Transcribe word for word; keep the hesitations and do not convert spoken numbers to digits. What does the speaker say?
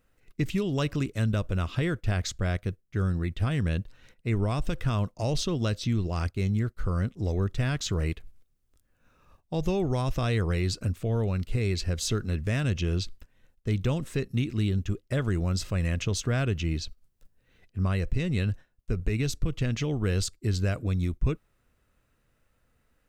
If you'll likely end up in a higher tax bracket during retirement, a Roth account also lets you lock in your current lower tax rate. Although Roth I R As and four oh one k's have certain advantages, they don't fit neatly into everyone's financial strategies. In my opinion, the biggest potential risk is that when you put